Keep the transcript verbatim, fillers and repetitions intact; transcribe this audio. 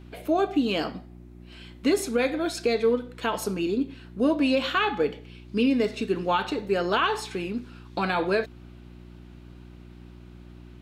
At four p m This regular scheduled council meeting will be a hybrid, meaning that you can watch it via live stream on our website.